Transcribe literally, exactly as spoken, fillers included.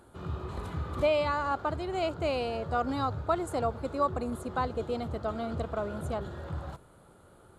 De, a, a partir de este torneo, ¿cuál es el objetivo principal que tiene este torneo interprovincial?